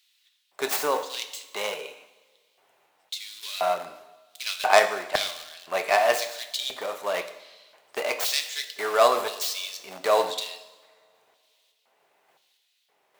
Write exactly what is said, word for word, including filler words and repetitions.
could still play today to, um, you know, the ivory tower. Like, as a critique of, like, the eccentric irrelevancies indulged in.